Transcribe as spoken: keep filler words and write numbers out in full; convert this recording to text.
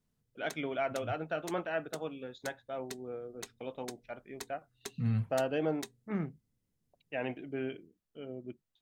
الاكل والقعده والقعده انت طول ما انت قاعد بتاخد سناكس بقى وشوكولاته ومش عارف ايه وبتاع. مم. فدايما يعني ب... ب...